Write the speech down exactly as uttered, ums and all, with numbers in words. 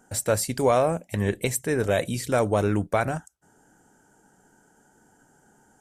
Está situada en el este de la isla guadalupana.